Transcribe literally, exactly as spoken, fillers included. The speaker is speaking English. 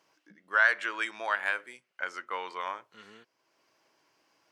gradually more heavy as it goes on. Mm-hmm.